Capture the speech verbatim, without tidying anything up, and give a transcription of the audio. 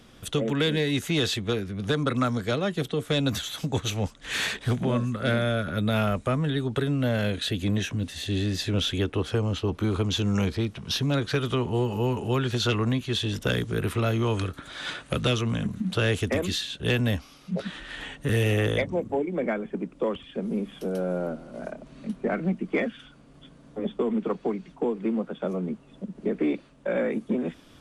Αυτό που λένε η θίαση, δεν περνάμε καλά και αυτό φαίνεται στον κόσμο. Λοιπόν, ε, να πάμε λίγο πριν να ξεκινήσουμε τη συζήτησή μας για το θέμα στο οποίο είχαμε συνεννοηθεί. Σήμερα, ξέρετε, ο, ο, όλη η Θεσσαλονίκη συζητάει περί flyover. Φαντάζομαι θα έχετε ε, κι εσείς. Ε, ναι. Ε, Έχουμε πολύ μεγάλες επιπτώσεις εμείς ε, ε, αρνητικές στο Μητροπολιτικό Δήμο Θεσσαλονίκης. Γιατί ε, η κίνηση